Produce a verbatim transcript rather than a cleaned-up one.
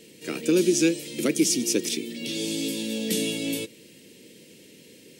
K televize dva tisíce tři.